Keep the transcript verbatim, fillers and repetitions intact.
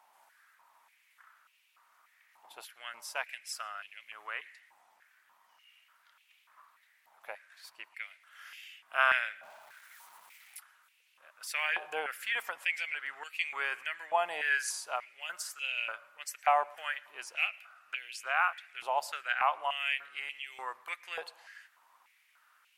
Just one second sign. You want me to wait? Okay, just keep going. Um, so I, there are a few different things I'm going to be working with. Number one is um, once the once the PowerPoint is up, there's that. There's also the outline in your booklet.